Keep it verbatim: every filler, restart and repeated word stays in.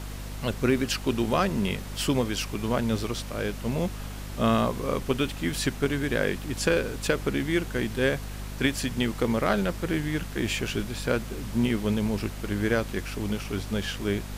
при відшкодуванні, сума відшкодування зростає, тому податківці перевіряють. І це, ця перевірка йде тридцять днів камеральна перевірка, і ще шістдесят днів вони можуть перевіряти, якщо вони щось знайшли